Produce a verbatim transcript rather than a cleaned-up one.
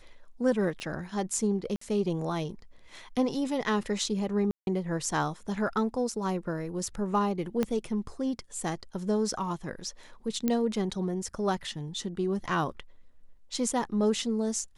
Literature had seemed a fading light, and even after she had reminded herself that her uncle's library was provided with a complete set of those authors which no gentleman's collection should be without, she sat motionless